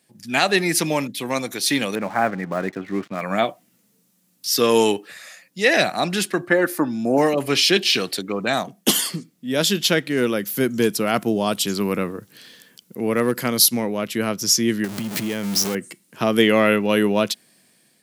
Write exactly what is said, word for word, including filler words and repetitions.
now they need someone to run the casino. They don't have anybody because Ruth's not around. So, yeah, I'm just prepared for more of a shit show to go down. Y'all should check your like Fitbits or Apple Watches or whatever. Or whatever kind of smartwatch you have to see if your B P Ms, like how they are while you're watching.